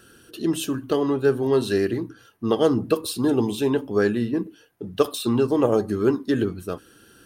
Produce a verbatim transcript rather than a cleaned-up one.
imsulta nudabu azayri nɣan ddeqs n yilemẓiyen iqbayliyen ddeqs-nniḍen ɛeggben i lebda.